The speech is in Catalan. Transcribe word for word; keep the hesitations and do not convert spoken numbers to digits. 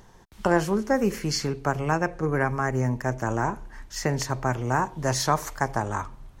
Resulta difícil parlar de programari en català sense parlar de Softcatalà.